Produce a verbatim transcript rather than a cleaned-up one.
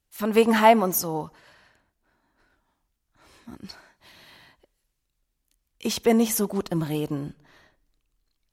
Von wegen Heim und so. Mann. Ich bin nicht so gut im Reden.